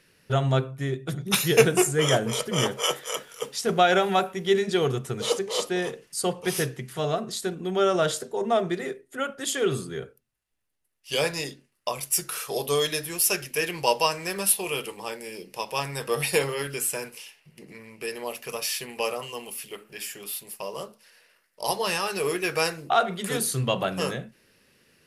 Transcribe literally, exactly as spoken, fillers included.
bayram vakti bir ara size gelmiştim ya. İşte bayram vakti gelince orada tanıştık. İşte sohbet ettik falan. İşte numaralaştık. Ondan beri flörtleşiyoruz diyor. Yani artık o da öyle diyorsa giderim babaanneme sorarım. Hani babaanne böyle böyle sen m, benim arkadaşım Baran'la mı flörtleşiyorsun falan. Ama yani öyle ben Abi kötü... gidiyorsun babaannene.